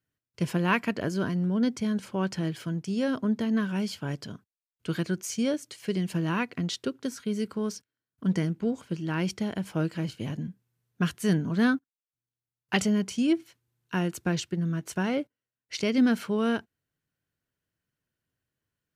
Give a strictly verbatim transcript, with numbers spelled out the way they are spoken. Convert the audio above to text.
Der Verlag hat also einen monetären Vorteil von dir und deiner Reichweite. Du reduzierst für den Verlag ein Stück des Risikos und dein Buch wird leichter erfolgreich werden. Macht Sinn, oder? Alternativ, als Beispiel Nummer zwei, stell dir mal vor,